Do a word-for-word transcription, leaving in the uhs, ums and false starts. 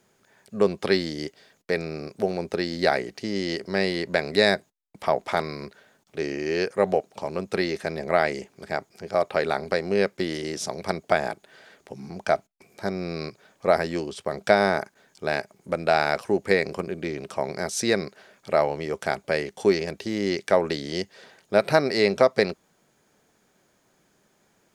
ดนตรีเป็นวงดนตรีใหญ่ที่ไม่แบ่งแยกเผ่าพันธุ์หรือระบบของดนตรีกันอย่างไรนะครับก็ถอยหลังไปเมื่อปีสองพันแปดผมกับท่านราฮายูสปังกาและบรรดาครูเพลงคนอื่นๆของอาเซียนเรามีโอกาสไปคุยกันที่เกาหลีและท่านเองก็เป็น